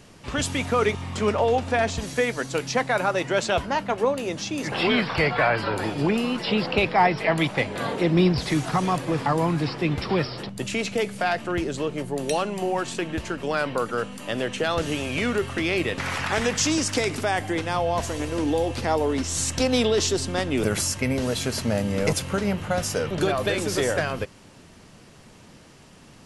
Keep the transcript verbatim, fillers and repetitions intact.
Crispy coating to an old-fashioned favorite, so check out how they dress up macaroni and cheese. Cheesecake Eyes. We Cheesecake Eyes everything. It means to come up with our own distinct twist. The Cheesecake Factory is looking for one more signature glam burger, and they're challenging you to create it. And the Cheesecake Factory now offering a new low-calorie, Skinnylicious menu. Their Skinnylicious menu. It's pretty impressive. Good no, things this is here. Astounding.